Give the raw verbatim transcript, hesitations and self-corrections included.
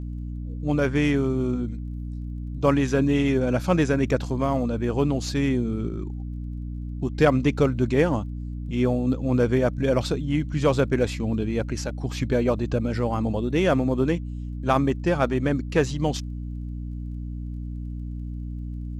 on avait, euh, dans les années, à la fin des années quatre-vingts, on avait renoncé euh, au terme d'école de guerre et on, on avait appelé, alors ça, il y a eu plusieurs appellations, on avait appelé ça cours supérieur d'état-major à un moment donné. À un moment donné, l'armée de terre avait même quasiment